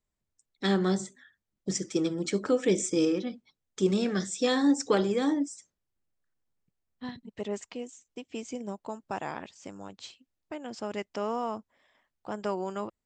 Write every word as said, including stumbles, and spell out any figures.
Además, usted tiene mucho que ofrecer, tiene demasiadas cualidades. Ay, pero es que es difícil no compararse, Mochi. Bueno, sobre todo cuando uno